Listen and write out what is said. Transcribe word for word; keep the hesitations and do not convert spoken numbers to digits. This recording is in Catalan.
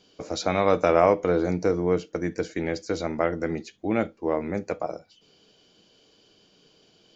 La façana lateral presenta dues petites finestres amb arc de mig punt actualment tapades.